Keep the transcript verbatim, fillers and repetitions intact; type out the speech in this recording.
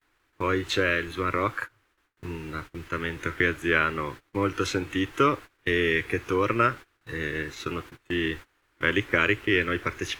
Poi c'è il Swan Rock, un appuntamento qui a Ziano molto sentito e che torna, e sono tutti belli carichi e noi partecipiamo